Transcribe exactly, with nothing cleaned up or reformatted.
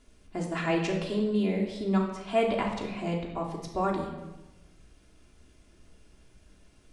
As the Hydra came near, he knocked head after head off its body.